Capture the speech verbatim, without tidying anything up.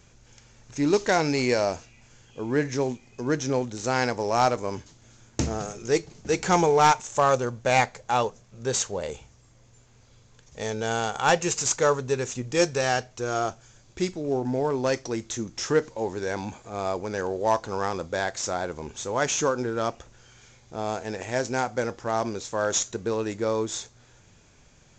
If you look on the uh, original original design of a lot of them, uh, they they come a lot farther back out this way. And uh, I just discovered that if you did that, uh, people were more likely to trip over them uh, when they were walking around the back side of them. So I shortened it up, uh, and it has not been a problem as far as stability goes.